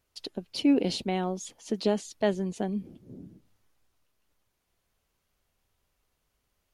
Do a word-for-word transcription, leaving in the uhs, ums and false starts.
of two Ishmaels, suggests Bezenson.